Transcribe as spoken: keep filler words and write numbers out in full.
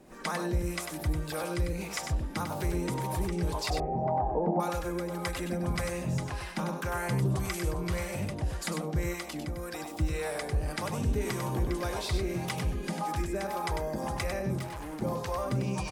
My legs between your legs, my face between your cheeks. Oh, I love it when you're making them a mess. I'll grind to be your man, so make you know the fear. Money day, oh baby, why you shaking? You deserve more, girl, you pull your body.